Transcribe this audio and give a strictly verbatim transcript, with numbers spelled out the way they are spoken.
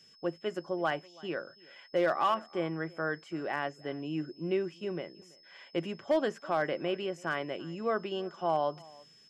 with physical life here. They are often referred to as the new new humans. If you pull this card, it may be a sign that you are being called